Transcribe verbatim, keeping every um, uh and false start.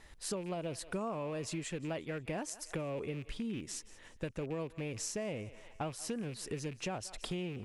So let us go, as you should let your guests go in peace, that the world may say, Alcinous is a just king.